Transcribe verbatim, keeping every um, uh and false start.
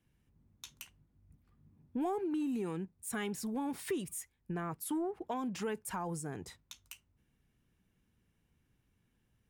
one million times one-fifth na two hundred thousand.